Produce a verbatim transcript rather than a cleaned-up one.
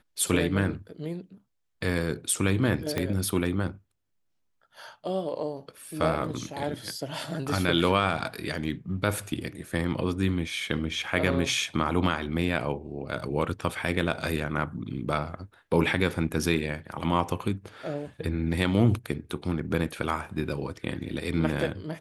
سليمان سليمان. مين؟ آه سليمان، سيدنا اه سليمان. اه آه. ف لا مش عارف يعني الصراحة، ما عنديش انا اللي فكرة. هو يعني بفتي، يعني فاهم قصدي، مش مش حاجه، اه مش معلومه علميه او وريتها في حاجه، لا هي انا ب... بقول حاجه فانتازيه يعني على ما اعتقد اه ان هي ممكن تكون اتبنت في العهد دوت يعني، محتاج لان